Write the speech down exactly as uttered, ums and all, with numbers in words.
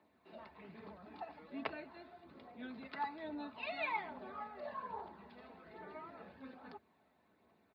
You taste it? You want to get right here in this? Ew!